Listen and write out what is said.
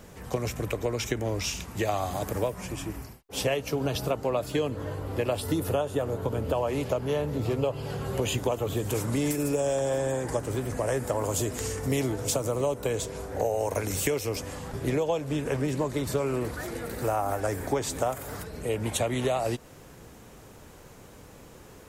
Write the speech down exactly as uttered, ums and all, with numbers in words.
Con los protocolos que hemos ya aprobado, sí, sí. Se ha hecho una extrapolación de las cifras, ya lo he comentado ahí también, diciendo, pues si cuatrocientos mil, eh, cuatrocientos cuarenta o algo así, mil sacerdotes o religiosos. Y luego el, el mismo que hizo el, la, la encuesta, eh, Michavilla,